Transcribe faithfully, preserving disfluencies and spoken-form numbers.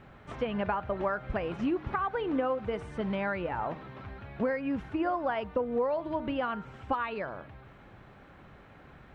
about the workplace. You probably know this scenario where you feel like the world will be on fire